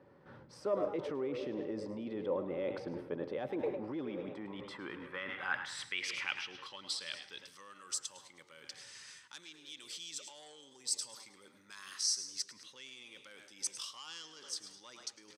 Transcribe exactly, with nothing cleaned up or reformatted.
Some iteration is needed on the X Infinity. I think really we do need to invent that space capsule concept that Werner's talking about. I mean, you know, he's always talking about mass, and he's complaining about these pilots who like to be able